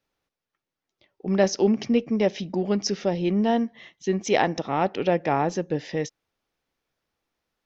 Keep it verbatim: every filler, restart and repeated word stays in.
Um das Umknicken der Figuren zu verhindern, sind sie an Draht oder Gaze befestigt.